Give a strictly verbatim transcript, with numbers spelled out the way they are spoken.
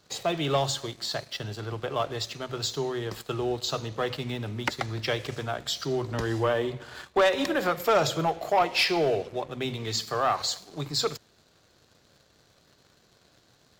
Maybe last week's section is a little bit like this. Do you remember the story of the Lord suddenly breaking in and meeting with Jacob in that extraordinary way? Where even if at first we're not quite sure what the meaning is for us, we can sort of